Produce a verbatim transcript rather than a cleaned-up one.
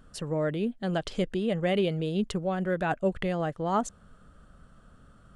sorority and left Hippie and Reddy and me to wander about Oakdale like lost